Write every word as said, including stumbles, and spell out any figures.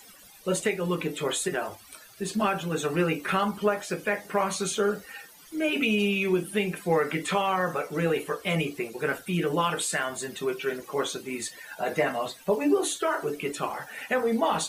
Let's take a look at Torcido. This module is a really complex effect processor. Maybe you would think for a guitar, but really for anything. We're going to feed a lot of sounds into it during the course of these uh, demos. But we will start with guitar, and we must